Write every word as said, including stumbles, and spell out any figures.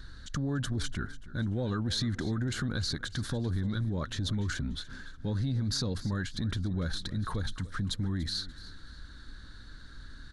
towards Worcester, and Waller received orders from Essex to follow him and watch his motions, while he himself marched into the west in quest of Prince Maurice.